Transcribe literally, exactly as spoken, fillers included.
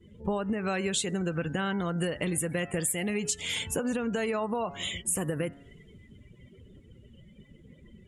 podneva. Još jednom dobar dan od Elizabete Arsenović. S obzirom da je ovo sada već